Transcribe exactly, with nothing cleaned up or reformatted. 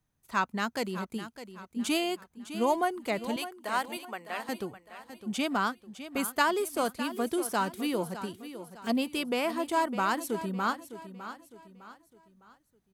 સ્થાપના કરી હતી, જે એક રોમન કેથોલિક ધાર્મિક મંડળ હતું, જેમાં પિસ્તાલીસોથી વધુ સાધ્વીઓ હતી અને તે બે હજાર બાર સુધીમાં